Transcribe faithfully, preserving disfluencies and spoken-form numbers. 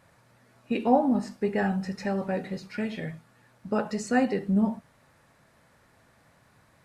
He almost began to tell about his treasure, but decided not to.